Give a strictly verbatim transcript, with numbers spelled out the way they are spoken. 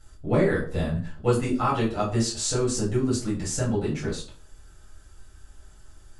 Where, then, was the object of this so sedulously dissembled interest?